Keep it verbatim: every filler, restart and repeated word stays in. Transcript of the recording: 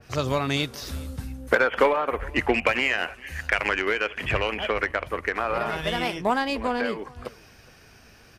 Bona nit. Pere Escobar i companyia. Carme Lloberes, Pitxa Alonso, Ricard Torquemada. Bona nit, bona nit.